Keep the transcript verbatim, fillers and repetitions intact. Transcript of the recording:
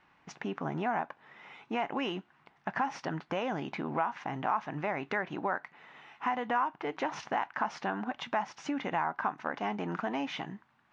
people in Europe, yet we, accustomed daily to rough and often very dirty work, had adopted just that custom which best suited our comfort and inclination.